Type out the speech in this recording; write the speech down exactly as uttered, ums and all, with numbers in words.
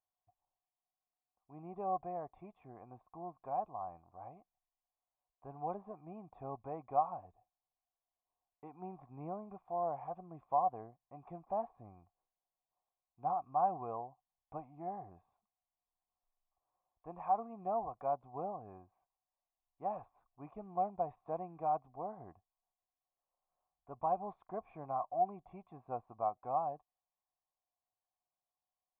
We need to obey our teacher in the school's guideline, right? Then what does it mean to obey God? It means kneeling before our Heavenly Father and confessing, "Not my will, but yours." Then how do we know what God's will is? Yes, we can learn by studying God's Word. The Bible scripture not only teaches us about God,